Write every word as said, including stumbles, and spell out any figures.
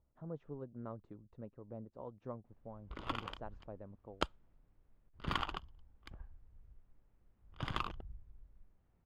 How much will it amount to to make your bandits all drunk with wine and to satisfy them with gold?